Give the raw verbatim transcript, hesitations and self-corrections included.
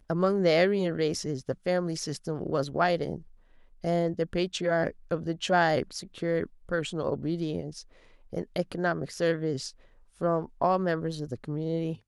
Among the Aryan races, the family system was widened, and the patriarch of the tribe secured personal obedience and economic service from all members of the community.